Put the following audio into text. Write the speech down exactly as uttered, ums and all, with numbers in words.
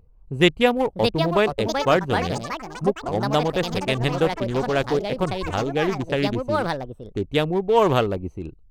যেতিয়া মোৰ অটোমোবাইল এক্সপাৰ্টজনে মোক কম দামতে ছেকেণ্ড হেণ্ডত কিনিব পৰাকৈ এখন ভাল গাড়ী বিচাৰি দিছিল তেতিয়া মোৰ বৰ ভাল লাগিছিল।